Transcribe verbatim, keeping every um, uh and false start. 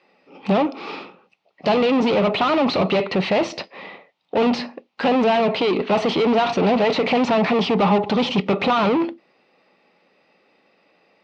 Ja? Dann legen Sie Ihre Planungsobjekte fest und können sagen, okay, was ich eben sagte, ne, welche Kennzahlen kann ich überhaupt richtig beplanen?